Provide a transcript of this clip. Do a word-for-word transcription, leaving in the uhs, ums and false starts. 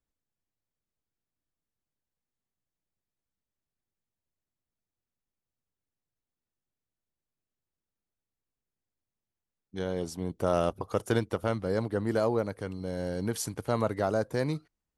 يا ياسمين، انت فكرتني، انت فاهم، بايام جميله قوي. انا كان آه، نفسي انت فاهم ارجع لها تاني.